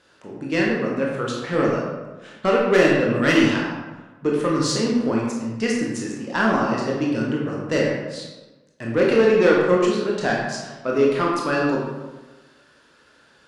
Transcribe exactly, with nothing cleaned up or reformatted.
People began to run their first parallel, not at random or anyhow, but from the same points and distances the Allies had begun to run theirs, and regulating their approaches and attacks by the accounts my uncle